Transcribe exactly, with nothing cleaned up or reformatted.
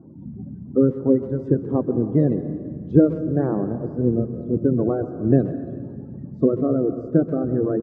Earthquake just hit Papua New Guinea just now, and that was in the, within the last minute. So I thought I would step out here right